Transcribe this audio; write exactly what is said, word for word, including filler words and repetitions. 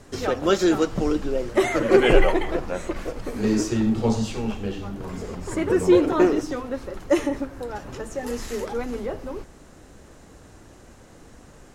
Moi, je vote pour le duel. Mais c'est une transition, j'imagine. C'est aussi une transition, de fait. On va passer à M. Joanne Elliott, donc.